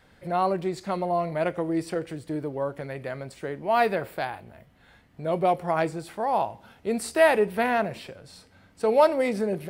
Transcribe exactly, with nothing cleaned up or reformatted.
Technologies come along, medical researchers do the work, and they demonstrate why they're fattening. Nobel Prizes for all. Instead, it vanishes. So one reason it